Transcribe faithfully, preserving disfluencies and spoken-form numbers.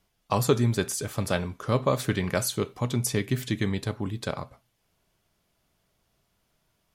Außerdem setzt er von seinem Körper für den Gastwirt potenziell giftige Metabolite ab.